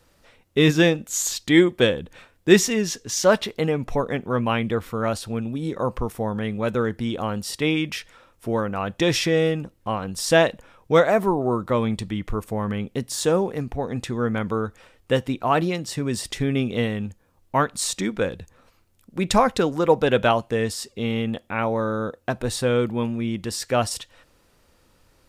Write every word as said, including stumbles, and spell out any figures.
isn't stupid. This is such an important reminder for us when we are performing, whether it be on stage, for an audition, on set, wherever we're going to be performing. It's so important to remember that the audience who is tuning in aren't stupid. We talked a little bit about this in our episode when we discussed